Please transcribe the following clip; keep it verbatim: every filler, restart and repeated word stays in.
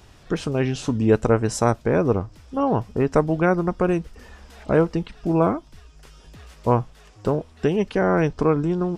o personagem subir e atravessar a pedra, ó. Não, ó, ele tá bugado na parede. Aí eu tenho que pular. Ó, então tem aqui, ah, entrou ali, não,